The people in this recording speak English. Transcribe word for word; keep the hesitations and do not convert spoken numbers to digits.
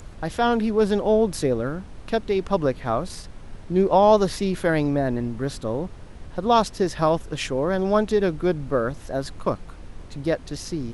I found he was an old sailor, kept a public house, knew all the seafaring men in Bristol, had lost his health ashore and wanted a good berth as cook to get to sea.